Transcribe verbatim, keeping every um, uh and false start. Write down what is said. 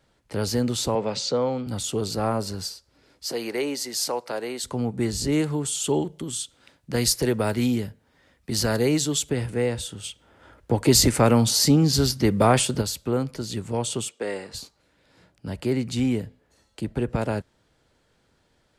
trazendo salvação nas suas asas. Saireis e saltareis como bezerros soltos da estrebaria, pisareis os perversos, porque se farão cinzas debaixo das plantas de vossos pés. Naquele dia que prepararei